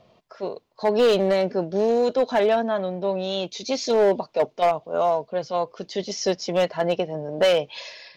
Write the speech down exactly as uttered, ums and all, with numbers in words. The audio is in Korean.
그 거기에 있는 그 무도 관련한 운동이 주짓수밖에 없더라고요. 그래서 그 주짓수 짐을 다니게 됐는데